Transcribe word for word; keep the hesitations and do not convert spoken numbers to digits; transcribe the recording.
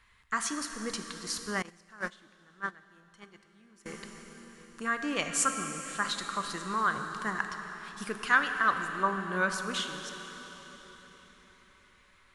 As he was permitted to display his parachute in the manner he intended to use it, the idea suddenly flashed across his mind that he could carry out his long-nursed wishes.